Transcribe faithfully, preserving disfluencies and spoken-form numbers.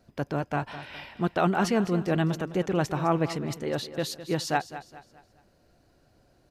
Mutta, tuota, mutta on asiantuntijoina tietynlaista halveksimista, jos, jos, jossa